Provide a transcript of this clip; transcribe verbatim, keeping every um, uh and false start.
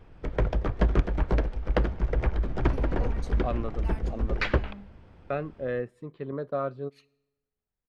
Anladım, anladım. Ben e, sizin kelime dağarcığınız